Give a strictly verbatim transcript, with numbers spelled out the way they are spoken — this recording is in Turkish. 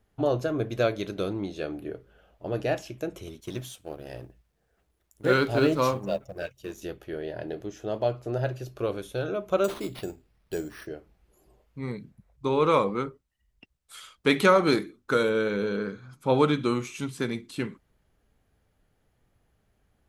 alacağım ve bir daha geri dönmeyeceğim diyor. Ama gerçekten tehlikeli bir spor yani. Ve Evet para evet için abi. zaten herkes yapıyor yani. Bu şuna baktığında herkes profesyonel ve parası için dövüşüyor. Hı, doğru abi. Peki abi eee, favori dövüşçün senin kim?